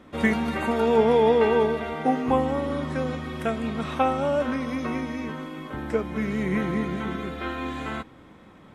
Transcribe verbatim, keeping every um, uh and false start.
Ko umaga, tanghali, gabi,